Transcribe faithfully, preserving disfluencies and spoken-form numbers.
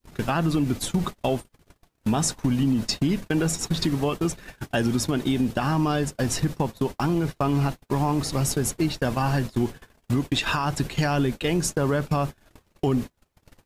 gerade so in Bezug auf Maskulinität, wenn das das richtige Wort ist. Also, dass man eben damals als Hip-Hop so angefangen hat, Bronx, was weiß ich, da war halt so wirklich harte Kerle, Gangster-Rapper und